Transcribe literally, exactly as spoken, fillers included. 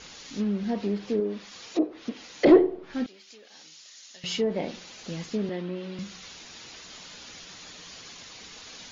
Mm, how do you still how do you still um, assure that they are still learning?